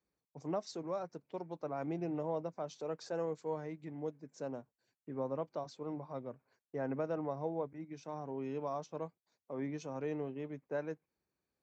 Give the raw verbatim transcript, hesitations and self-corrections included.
وفي نفس الوقت بتربط العميل إن هو دفع اشتراك سنوي فهو هيجي لمدة سنة. يبقى ضربت عصفورين بحجر. يعني بدل ما هو بيجي شهر ويغيب عشرة، أو يجي شهرين ويغيب التالت،